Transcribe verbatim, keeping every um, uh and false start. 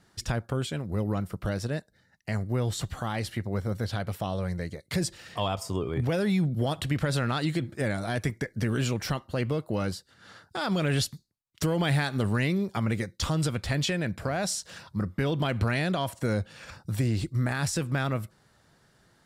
type person will run for president and will surprise people with the type of following they get. Because oh, absolutely. Whether you want to be president or not, you could, you know, I think the, the original Trump playbook was, I'm going to just throw my hat in the ring. I'm going to get tons of attention and press. I'm going to build my brand off the, the massive amount of